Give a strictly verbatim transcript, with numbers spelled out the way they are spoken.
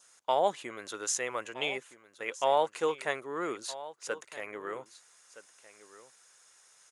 All humans are the same underneath. They all kill kangaroos, said the kangaroo.